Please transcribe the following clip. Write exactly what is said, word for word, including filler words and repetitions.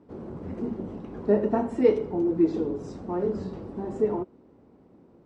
That's it on the visuals, right? That's it on.